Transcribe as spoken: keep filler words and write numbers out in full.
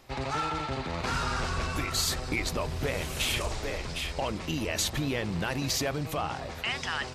This is The Bench, The Bench on E S P N ninety-seven point five and on